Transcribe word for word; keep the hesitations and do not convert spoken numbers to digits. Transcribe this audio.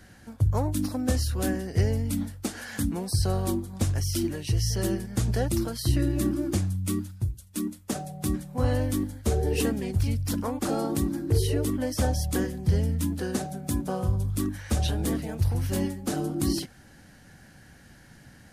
Entre mes souhaits et mon sort, assis là j'essaie d'être sûr. Ouais, je médite encore sur les aspects des deux bords. Jamais rien trouvé d'aussi